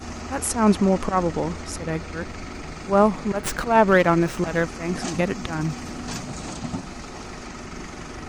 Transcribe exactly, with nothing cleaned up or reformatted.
That sounds more probable, said Egbert. Well, let's collaborate on this letter of thanks and get it done.